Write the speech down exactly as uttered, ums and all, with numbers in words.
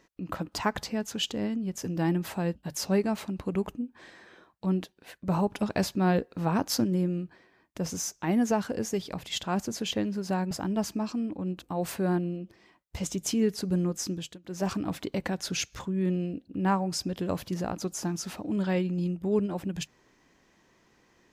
einen Kontakt herzustellen, jetzt in deinem Fall Erzeuger von Produkten, und überhaupt auch erstmal wahrzunehmen, dass es eine Sache ist, sich auf die Straße zu stellen, zu sagen, es anders machen und aufhören, Pestizide zu benutzen, bestimmte Sachen auf die Äcker zu sprühen, Nahrungsmittel auf diese Art sozusagen zu verunreinigen, den Boden auf eine bestimmte